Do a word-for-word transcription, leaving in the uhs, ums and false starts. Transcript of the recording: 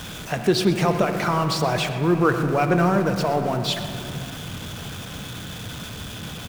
at thisweekhealth.com slash rubric webinar. That's all one string.